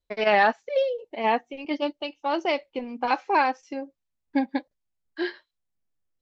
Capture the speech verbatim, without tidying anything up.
É assim, é assim que a gente tem que fazer, porque não tá fácil.